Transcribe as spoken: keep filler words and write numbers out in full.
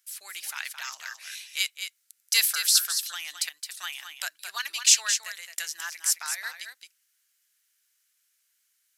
forty-five dollars. It, it differs from plan to plan, but you want to make sure that it does not expire.